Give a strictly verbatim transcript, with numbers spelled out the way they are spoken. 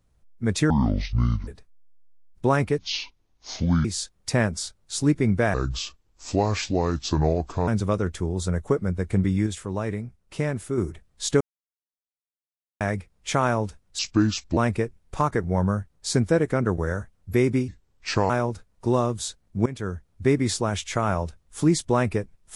Materials needed. Blankets, fleece, tents, sleeping bags, flashlights and all kinds of other tools and equipment that can be used for lighting, canned food, stove bag, child, space blanket, pocket warmer, synthetic underwear, baby, child, gloves, winter, baby slash child, fleece blanket,